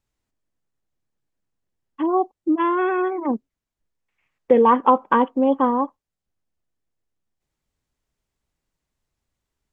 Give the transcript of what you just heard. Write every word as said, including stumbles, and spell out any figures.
ชอบมาก The Last of Us ไหมคะ